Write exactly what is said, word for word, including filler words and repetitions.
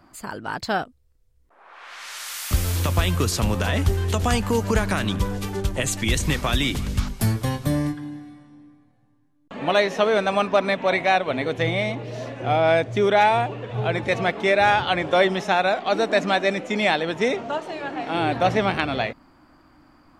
सालबाट। तपाईको समुदाय, तपाईको कुराकानी, एसपीएस नेपाली। मलाई सबैभन्दा मनपर्ने परिकार भनेको चाहिँ चिउरा अनि त्यसमा केरा अनि दही मिसाएर अझ त्यसमा चाहिँ चिनी हालेपछि दसैँमा खानलाई।